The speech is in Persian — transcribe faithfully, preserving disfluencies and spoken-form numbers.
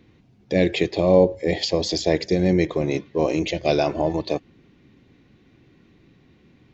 در کتاب احساس سکته نمی کنید با اینکه قلم‌ها متفاوت